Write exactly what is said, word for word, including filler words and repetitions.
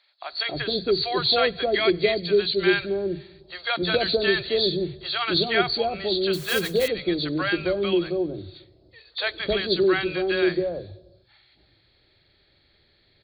I think, I think this, the foresight that God gave to this man, you've got to understand, he's, he's on a scaffold and he's just dedicating. It's a brand new building. Technically, it's a brand new day.